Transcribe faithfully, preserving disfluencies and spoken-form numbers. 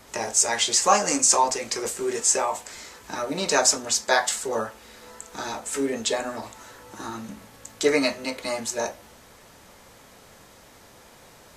that's actually slightly insulting to the food itself. Uh, we need to have some respect for uh, food in general. Um, giving it nicknames that